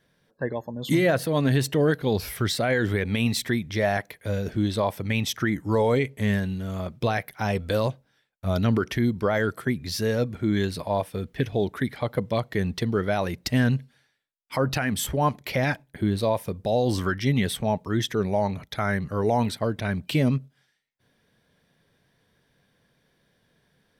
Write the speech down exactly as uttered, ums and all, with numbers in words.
take off on this one? Yeah, so on the historical for sires, we have Main Street Jack, uh, who's off of Main Street Roy, and uh, Black Eye Bill. Uh, number two, Briar Creek Zeb, who is off of Pithole Creek Huckabuck and Timber Valley ten. Hard Time Swamp Cat, who is off of Balls, Virginia Swamp Rooster, and Long Time or Long's Hard Time Kim.